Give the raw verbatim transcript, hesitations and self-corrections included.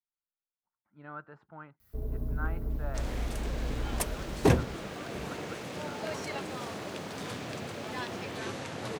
you know, at this point, it's nice that.